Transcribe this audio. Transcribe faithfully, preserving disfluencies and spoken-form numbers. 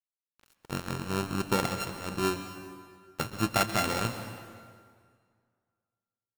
Um novo lugar chamado Itacaré.